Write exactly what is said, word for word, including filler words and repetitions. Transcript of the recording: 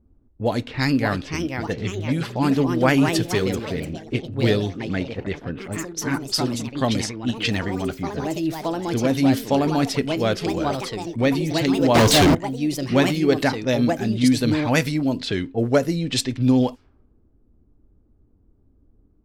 What I can guarantee is that if you find a way to feel your feelings, it will make a difference. I absolutely promise each and every one of you that. So whether you follow my tips word for word, whether you take one or two, whether you adapt them and use them however you want to, or whether you just ignore